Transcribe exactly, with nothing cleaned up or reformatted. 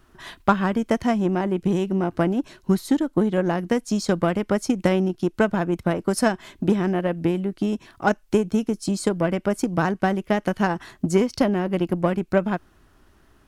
पहाडी तथा हिमाली भेगमा पनि हुस्सु र कुहिरो लाग्दा चिसो बढेपछि दैनिकी प्रभावित भएको छ। बिहान र बेलुकी अत्यधिक चिसो बढेपछि बालबालिका तथा ज्येष्ठ नागरिक बढी प्रभावित